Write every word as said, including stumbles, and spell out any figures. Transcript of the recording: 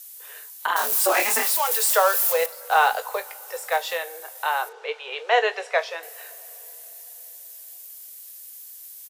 Um, so I guess I just wanted to start with uh, a quick discussion, um, maybe a meta discussion